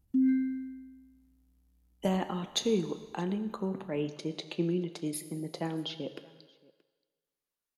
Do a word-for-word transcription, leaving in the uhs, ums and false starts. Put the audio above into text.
There are two unincorporated communities in the township.